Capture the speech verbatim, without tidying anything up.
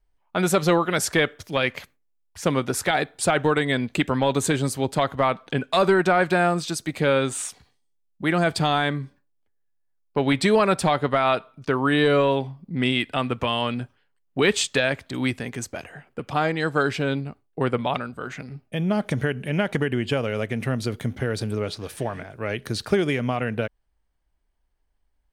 On this episode, we're going to skip like some of the sky sideboarding and keeper mull decisions we'll talk about in other dive downs just because we don't have time. But we do want to talk about the real meat on the bone. Which deck do we think is better? The Pioneer version or the Modern version? And not compared and not compared to each other, like in terms of comparison to the rest of the format, right? Because clearly a Modern deck